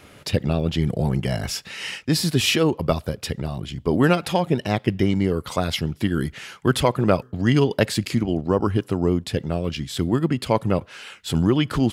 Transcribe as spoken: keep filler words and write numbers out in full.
technology and oil and gas. This is the show about that technology, but we're not talking academia or classroom theory. We're talking about real executable rubber hit the road technology. So we're going to be talking about some really cool